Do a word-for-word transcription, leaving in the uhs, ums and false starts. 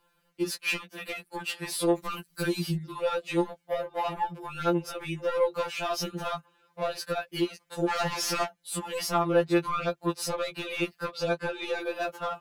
इस क्षेत्र के कुछ हिस्सों पर कई हिंदू राज्यों और वारों बुलंद जमींदारों का शासन था और इसका एक थोड़ा हिस्सा सूरी साम्राज्य द्वारा कुछ समय के लिए कब्जा कर लिया गया था।